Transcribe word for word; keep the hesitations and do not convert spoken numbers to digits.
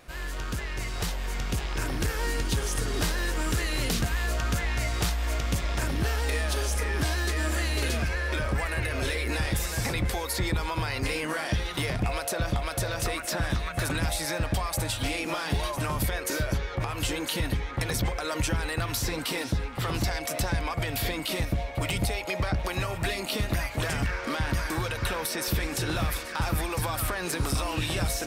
Tea on my mind ain't right. Yeah, I'ma tell her, I'ma tell her, take time. Cause now she's in the past and she ain't mine. No offense, look, I'm drinking. In this bottle I'm drowning, I'm sinking. From time to time I've been thinking, would you take me back with no blinking? Damn, man, we were the closest thing to love. Out of all of our friends it was only us.